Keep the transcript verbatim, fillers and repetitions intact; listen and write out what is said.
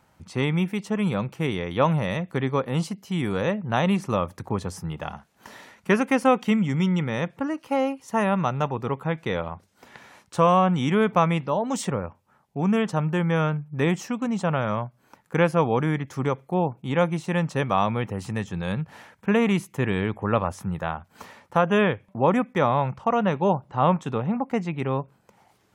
제이미 피처링 영케이의 영해, 그리고 엔시티유의 나인티즈 Love 듣고 오셨습니다. 계속해서 김유미님의 플리케이 사연 만나보도록 할게요. 전 일요일 밤이 너무 싫어요. 오늘 잠들면 내일 출근이잖아요. 그래서 월요일이 두렵고 일하기 싫은 제 마음을 대신해주는 플레이리스트를 골라봤습니다. 다들 월요병 털어내고 다음 주도 행복해지기로